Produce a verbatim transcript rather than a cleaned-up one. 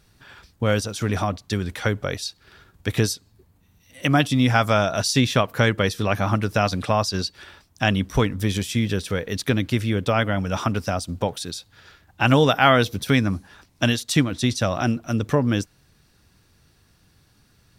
Whereas that's really hard to do with a code base, because imagine you have a, a C sharp code base with like one hundred thousand classes and you point Visual Studio to it. It's going to give you a diagram with one hundred thousand boxes and all the arrows between them. And it's too much detail. And, and the problem is